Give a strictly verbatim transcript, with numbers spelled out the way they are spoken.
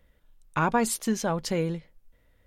Arbejdstidsaftale